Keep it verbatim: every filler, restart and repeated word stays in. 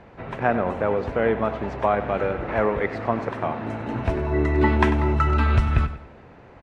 Panel that was very much inspired by the Aero X concept car.